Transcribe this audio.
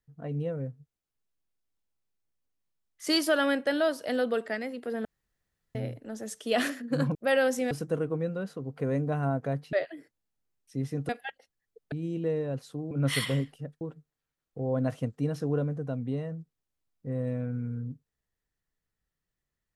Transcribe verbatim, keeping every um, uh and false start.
Hay nieve. Sí, solamente en los, en los volcanes y pues en los, Mm. eh, no se esquía. No, Pero sí me, entonces te recomiendo eso, porque vengas acá a Chile. Sí, siento me parece. Chile, al sur, no se puede esquiar. O en Argentina seguramente también. Em,